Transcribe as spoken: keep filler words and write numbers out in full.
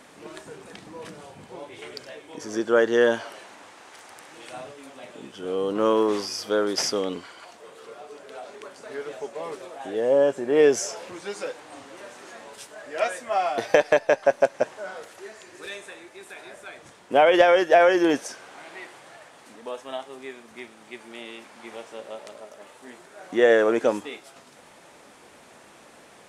This is it right here. Joe knows very soon. Beautiful boat. Yes, it is. Whose is it? Yes, man. Inside, inside. No, I already, I already, I already do it. The boss man also give, give, give me, give us a, a, a free. Yeah, when we come. Steak.